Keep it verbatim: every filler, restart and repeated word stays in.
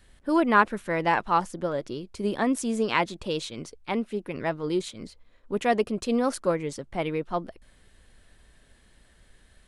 Who would not prefer that possibility to the unceasing agitations and frequent revolutions, which are the continual scourges of petty republics?